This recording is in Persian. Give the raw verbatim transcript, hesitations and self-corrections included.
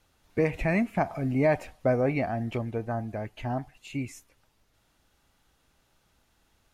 بهترین فعالیت برای انجام دادن در کمپ چیست؟